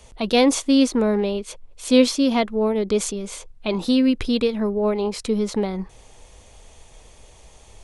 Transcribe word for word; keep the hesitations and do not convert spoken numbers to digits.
Against these mermaids, Circe had warned Odysseus, and he repeated her warnings to his men.